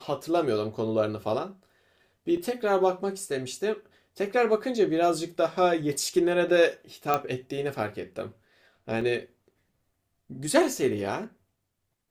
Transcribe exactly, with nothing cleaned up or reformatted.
hatırlamıyordum konularını falan. Bir tekrar bakmak istemiştim. Tekrar bakınca birazcık daha yetişkinlere de hitap ettiğini fark ettim. Yani güzel seri ya.